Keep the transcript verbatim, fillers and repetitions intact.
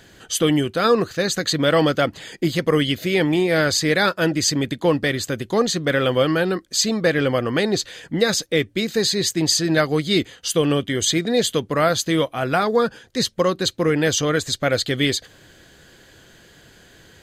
Στο Νιουτάουν, χθες τα ξημερώματα, είχε προηγηθεί μια σειρά αντισημιτικών περιστατικών συμπεριλαμβανομένης μιας επίθεσης στην συναγωγή στο νότιο Σίδνεϊ, στο προάστιο Αλάουα, τις πρώτες πρωινές ώρες της Παρασκευής.